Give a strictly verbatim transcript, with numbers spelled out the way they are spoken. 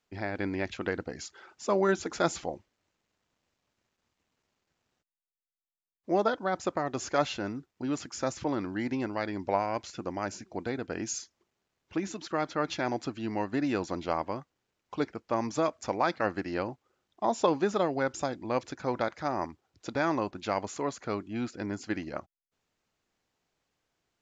we had in the actual database. So we're successful. Well, that wraps up our discussion. We were successful in reading and writing blobs to the MySQL database. Please subscribe to our channel to view more videos on Java. Click the thumbs up to like our video. Also, visit our website love to code dot com to download the Java source code used in this video.